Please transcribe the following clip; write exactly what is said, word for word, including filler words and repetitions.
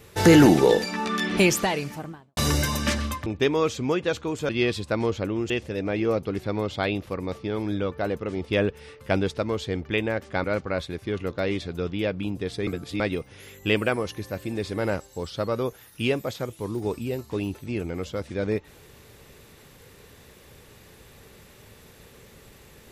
Pelugo. Estar informado. Temos moitas cousas. Estamos a luns trece de maio, actualizamos a información local e provincial cando estamos en plena campaña para as eleccións locais do día vinte e seis de maio. Lembramos que esta fin de semana, o sábado, ían pasar por Lugo, ían coincidir na nosa cidade